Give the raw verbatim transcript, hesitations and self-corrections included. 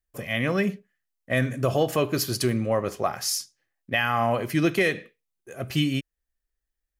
annually. And the whole focus was doing more with less. Now, if you look at a P E,